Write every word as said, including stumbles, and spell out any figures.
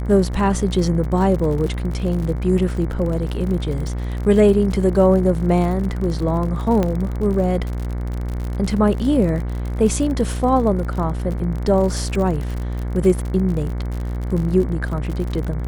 those passages in the Bible which contain the beautifully poetic images relating to the going of man to his long home were read, and to my ear they seemed to fall on the coffin in dull strife with its inmate, who mutely contradicted them.